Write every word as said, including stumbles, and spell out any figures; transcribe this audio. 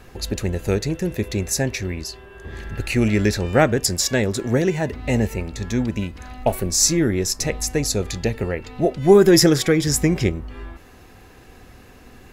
between the thirteenth and fifteenth centuries. The peculiar little rabbits and snails rarely had anything to do with the often serious texts they served to decorate. What were those illustrators thinking?